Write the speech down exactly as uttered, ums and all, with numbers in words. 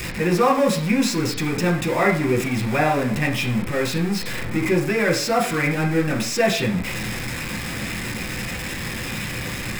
It is almost useless to attempt to argue with these well-intentioned persons, because they are suffering under an obsession.